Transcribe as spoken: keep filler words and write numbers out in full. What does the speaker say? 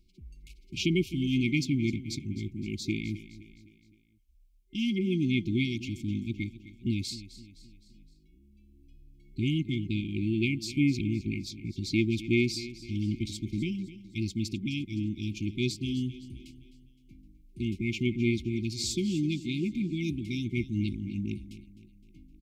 The shimmy fine, I guess we made it a second break when I see you. Even when you need the way actually fine, okay, nice. Then come down, let's squeeze and please. You can see this place, and you just go to back, I just missed it back, and actually paste down. Then flash me please, but there's so many, I can grab the back right from there, and there.